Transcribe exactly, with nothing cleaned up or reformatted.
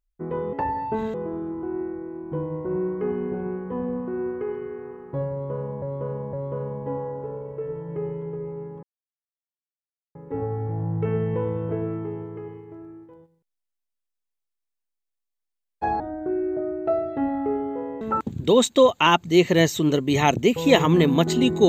दोस्तों आप देख रहे हैं सुंदर बिहार। देखिए हमने मछली को